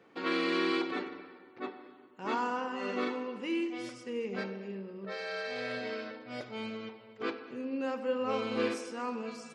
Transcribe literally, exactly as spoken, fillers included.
I'll be seeing you in every lovely summer